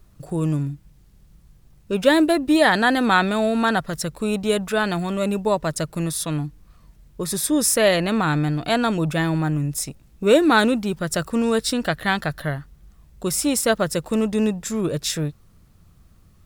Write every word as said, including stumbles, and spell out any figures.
kuo no mu. Odwan ba bi a na ne maame nwoma na pataku yi de adura ne ho no ani bɔ pataku no so no, osusuw sɛ ne maame no ɛnam odwan nwoma no nti. Wei ma no di pataku no akyi nkakra nkakra, kosi sɛ pataku no de no duru akyiri.